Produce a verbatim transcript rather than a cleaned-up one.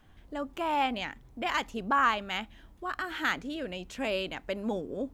แล้วแกเนี่ยได้อธิบายไหมว่าอาหารที่อยู่ในเทรย์เนี่ยเป็นหมู